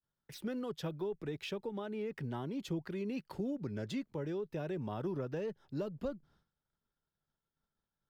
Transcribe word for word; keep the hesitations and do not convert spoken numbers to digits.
બેટ્સમેનનો છગ્ગો પ્રેક્ષકોમાંની એક નાની છોકરીની ખૂબ નજીક પડ્યો ત્યારે મારું હૃદય લગભગ